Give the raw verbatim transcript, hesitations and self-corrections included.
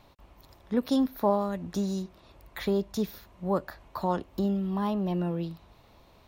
looking for the creative work called In My Memory.